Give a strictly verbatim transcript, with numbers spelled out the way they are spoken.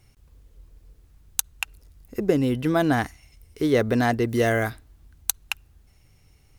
Ebɛn adwuma na eyɛ bɛn ada biara.